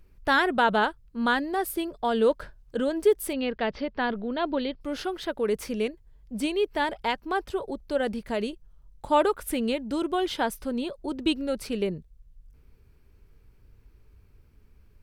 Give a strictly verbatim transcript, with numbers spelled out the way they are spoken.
তাঁর বাবা, মান্না সিং অলখ রঞ্জিত সিংয়ের কাছে তাঁর গুণাবলীর প্রশংসা করেছিলেন, যিনি তাঁর একমাত্র উত্তরাধিকারী খড়ক সিংয়ের দুর্বল স্বাস্থ্য নিয়ে উদ্বিগ্ন ছিলেন।